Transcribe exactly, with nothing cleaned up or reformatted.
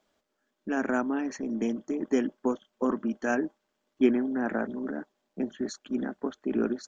La rama descendente del postorbital tiene una ranura en su esquina posterior izquierda.